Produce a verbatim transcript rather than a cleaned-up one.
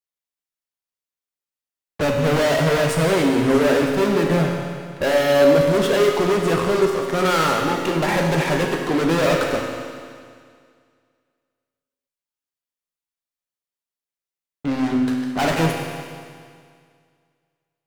طب هو هو ثواني، هو الفيلم ده آه ما فيهوش اي كوميديا خالص؟ اصل انا ممكن بحب الحاجات الكوميديه اكتر. مم. على كده